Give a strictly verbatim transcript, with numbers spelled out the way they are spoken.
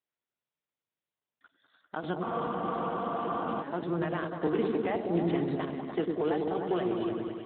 Els aprovarà publicitat mitjançant circulars del col·legi.